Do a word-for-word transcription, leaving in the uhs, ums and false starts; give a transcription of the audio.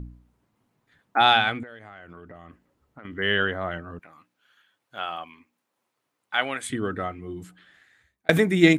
Uh, I'm very high on Rodon. I'm very high on Rodon. Um, I want to see Rodon move. I think the Yankees